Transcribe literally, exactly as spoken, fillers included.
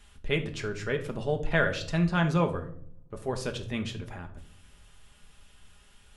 paid the church rate for the whole parish ten times over before such a thing should have happened.